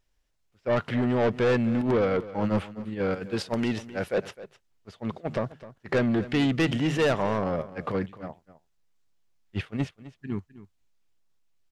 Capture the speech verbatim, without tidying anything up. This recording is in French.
Il faut savoir que l'Union européenne, nous, euh, quand on en fournit euh, deux cent mille, c'est la fête. Il faut se rendre compte, hein. C'est quand même le P I B de l'Isère, hein, la Corée du Nord. Ils fournissent, fournissent plus nous.